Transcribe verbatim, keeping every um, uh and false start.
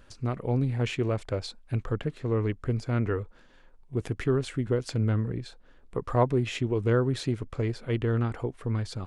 Not only has she left us, and particularly Prince Andrew, with the purest regrets and memories, but probably she will there receive a place I dare not hope for myself.